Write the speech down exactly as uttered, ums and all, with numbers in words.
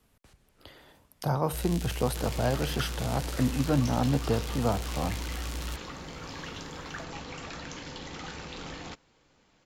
Daraufhin beschloss der bayerische Staat eine Übernahme der Privatbahn.